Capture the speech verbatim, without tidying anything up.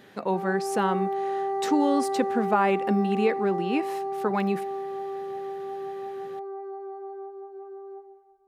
over some tools to provide immediate relief for when you